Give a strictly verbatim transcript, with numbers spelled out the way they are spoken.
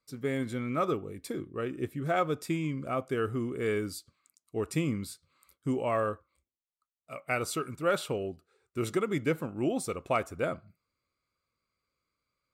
disadvantage in another way too, right? If you have a team out there who is, or teams who are at a certain threshold, there's going to be different rules that apply to them.